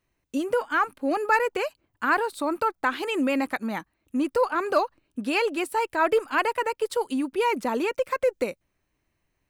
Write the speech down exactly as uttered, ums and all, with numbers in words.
ᱤᱧ ᱫᱚ ᱟᱢ ᱯᱷᱳᱱ ᱵᱟᱨᱮᱛᱮ ᱟᱨᱦᱚᱸ ᱥᱚᱱᱛᱚᱨ ᱛᱟᱦᱮᱱᱤᱧ ᱢᱮᱱ ᱟᱠᱟᱫ ᱢᱮᱭᱟ ᱾ ᱱᱤᱛᱚᱜ ᱟᱢ ᱫᱚ ᱜᱮᱞ ᱜᱮᱥᱟᱭ ᱠᱟᱹᱣᱰᱤᱢ ᱟᱫ ᱟᱠᱟᱫᱟ ᱠᱤᱪᱷᱩ ᱤᱭᱩ ᱯᱤ ᱟᱭ ᱡᱟᱹᱞᱤᱭᱟᱛᱤ ᱠᱷᱟᱹᱛᱤᱨ ᱛᱮ ?